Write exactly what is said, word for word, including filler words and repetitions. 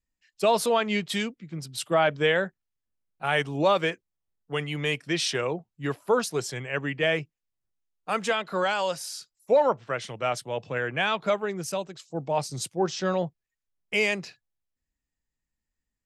It's also on YouTube. You can subscribe there. I love it when you make this show your first listen every day. I'm John Karalis, former professional basketball player, now covering the Celtics for Boston Sports Journal. And